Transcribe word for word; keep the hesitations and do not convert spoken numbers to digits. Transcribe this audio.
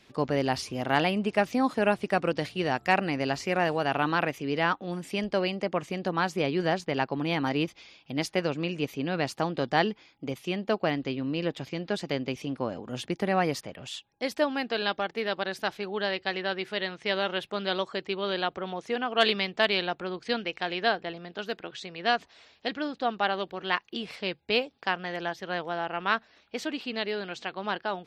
COPE de la Sierra. La indicación geográfica protegida carne de la Sierra de Guadarrama recibirá un ciento veinte por ciento más de ayudas de la Comunidad de Madrid en este dos mil diecinueve, hasta un total de ciento cuarenta y un mil ochocientos setenta y cinco euros. Victoria Ballesteros. Este aumento en la partida para esta figura de calidad diferenciada responde al objetivo de la promoción agroalimentaria y la producción de calidad de alimentos de proximidad. El producto amparado por la I G P, carne de la Sierra de Guadarrama, es originario de nuestra comarca, un